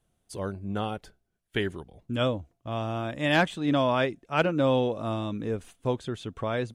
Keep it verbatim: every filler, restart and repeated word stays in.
are not favorable. No. Uh, and actually, you know, I, I don't know um, if folks are surprised